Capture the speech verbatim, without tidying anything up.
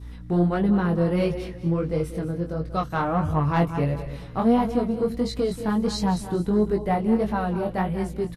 به عنوان مدارک مورد استناد دادگاه قرار خواهد گرفت. آقای عطیابی گفتش که اسفند شصت و دو به دلیل فعالیت در حزب